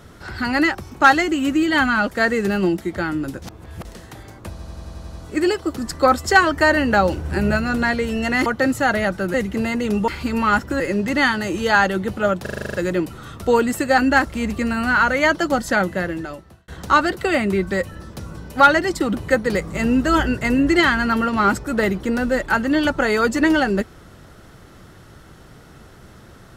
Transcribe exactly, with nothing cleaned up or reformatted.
അങ്ങനെ പല രീതിയിലാണ് ആൾക്കാർ ഇതിനെ നോക്കിക്കാണുന്നത്. ഇതിൽ കുറച്ച് ആൾക്കാരുണ്ടാവും എന്താന്ന് പറഞ്ഞാൽ ഇങ്ങനെ ഇമ്പോർട്ടൻസ് അറിയാത്തത് ധരിക്കുന്നതിന്റെ ഇമ്പോ ഈ മാസ്ക് എന്തിനാണ് ഈ ആരോഗ്യ പ്രവർത്തകരും പോലീസുകാർ എന്താക്കിയിരിക്കുന്നതെന്ന് അറിയാത്ത കുറച്ച് ആൾക്കാരുണ്ടാവും. അവർക്ക് വേണ്ടിയിട്ട് വളരെ ചുരുക്കത്തിൽ എന്ത് എന്തിനാണ് നമ്മൾ മാസ്ക് ധരിക്കുന്നത്, അതിനുള്ള പ്രയോജനങ്ങൾ എന്തൊക്കെ